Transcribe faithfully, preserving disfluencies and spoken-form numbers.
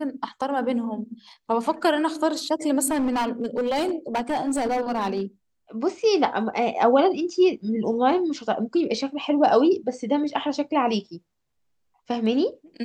احتار ما بينهم. فبفكر ان انا اختار الشكل مثلا من على من اونلاين، وبعد كده انزل ادور عليه. بصي لا، م- آه، اولا انتي من الاونلاين مش هت... ممكن يبقى شكل حلو قوي بس ده مش احلى شكل عليكي، فاهماني؟